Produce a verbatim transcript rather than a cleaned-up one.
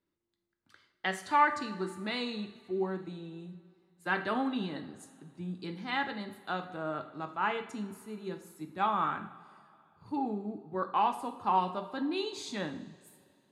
Astarte was made for the Zidonians, the inhabitants of the Leviatine city of Sidon, who were also called the Phoenicians.